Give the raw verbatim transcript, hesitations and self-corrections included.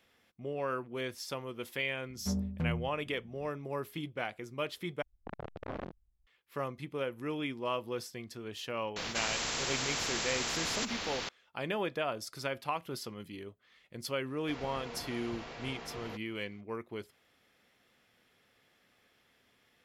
more with some of the fans, and I want to get more and more feedback, as much feedback from people that really love listening to the show and that it like makes their day. Because there's some people, I know it does, because I've talked with some of you, and so I really want to meet some of you and work with